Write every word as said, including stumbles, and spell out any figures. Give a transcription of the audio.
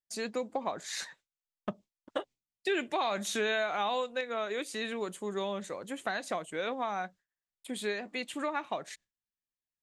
其实都不好吃，就是不好吃。然后那个，尤其是我初中的时候，就是反正小学的话，就是比初中还好吃。